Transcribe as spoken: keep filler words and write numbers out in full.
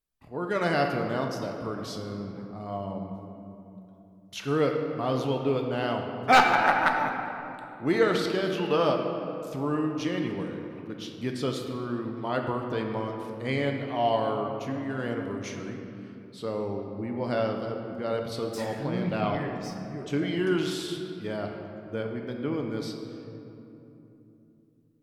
We're going to have to announce that pretty soon. Um, screw it. Might as well do it now. We are scheduled up through January, which gets us through my birthday month and our two-year anniversary. So we will have, we've got episodes all planned out. Years. Two years, yeah, that we've been doing this.